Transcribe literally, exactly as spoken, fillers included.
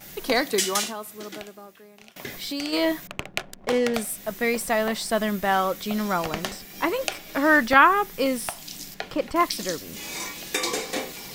The character, do you want to tell us a little bit about Granny? She is a very stylish Southern belle, Gina Rowland. I think her job is taxidermy.